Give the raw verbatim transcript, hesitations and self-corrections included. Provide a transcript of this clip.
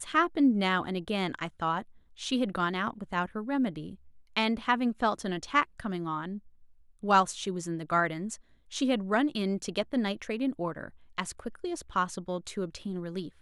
It's happened now and again, I thought. She had gone out without her remedy, and having felt an attack coming on, whilst she was in the gardens, she had run in to get the nitrate in order as quickly as possible to obtain relief.